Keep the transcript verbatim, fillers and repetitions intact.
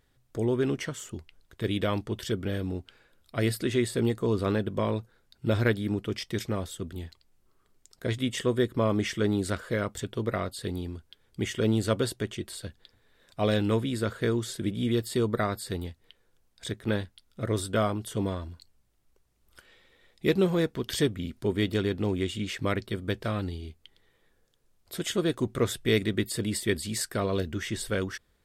Polovinu času, který dám potřebnému, a jestliže jsem někoho zanedbal, nahradí mu to čtyřnásobně. Každý člověk má myšlení Zachea před obrácením, myšlení zabezpečit se, ale nový Zacheus vidí věci obráceně. Řekne, rozdám, co mám. Jednoho je potřebí, pověděl jednou Ježíš Martě v Betánii. Co člověku prospěje, kdyby celý svět získal, ale duši své už